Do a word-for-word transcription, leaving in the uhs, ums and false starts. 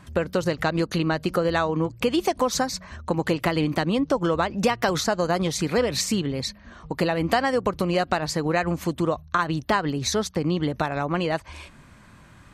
expertos del cambio climático de la ONU, que dice cosas como que el calentamiento global ya ha causado daños irreversibles o que la ventana de oportunidad para asegurar un futuro habitable y sostenible para la humanidad